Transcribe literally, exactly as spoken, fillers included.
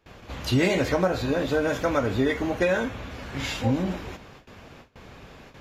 Sí, las cámaras, ¿sabes las cámaras? ¿Sí ve cómo quedan? ¿Mm?